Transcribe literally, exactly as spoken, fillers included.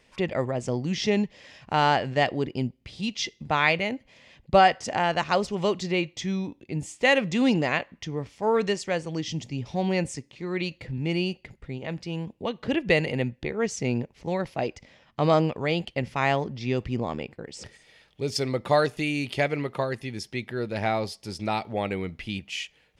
a resolution uh, that would impeach Biden. But uh, the House will vote today to, instead of doing that, to refer this resolution to the Homeland Security Committee, preempting what could have been an embarrassing floor fight among rank and file G O P lawmakers. Listen, McCarthy, Kevin McCarthy, the Speaker of the House, does not want to impeach